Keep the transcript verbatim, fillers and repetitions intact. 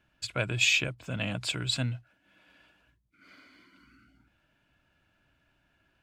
by this ship than answers, and